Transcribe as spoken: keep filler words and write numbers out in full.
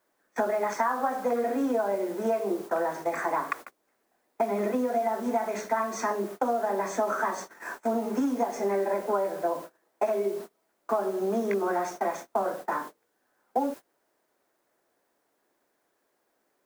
Sobre las aguas del río el viento las dejará. En el río de la vida descansan todas las hojas fundidas en el recuerdo. Él con mimo las transporta. Un